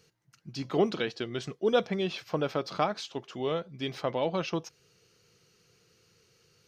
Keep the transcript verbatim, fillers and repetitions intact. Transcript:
Die Grundrechte müssen unabhängig von der Vertragsstruktur den Verbraucherschutz